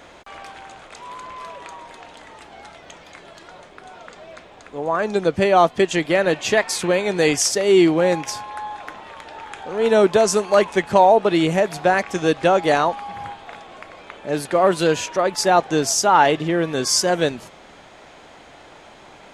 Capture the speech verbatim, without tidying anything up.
The wind and the payoff pitch again, a check swing, and they say he wins. Marino doesn't like the call, but he heads back to the dugout as Garza strikes out this side here in the seventh.